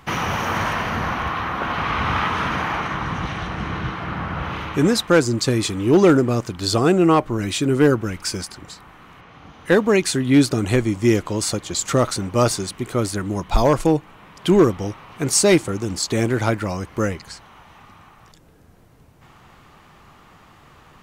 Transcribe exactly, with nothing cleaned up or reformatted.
In this presentation, you'll learn about the design and operation of air brake systems. Air brakes are used on heavy vehicles such as trucks and buses because they're more powerful, durable, and safer than standard hydraulic brakes.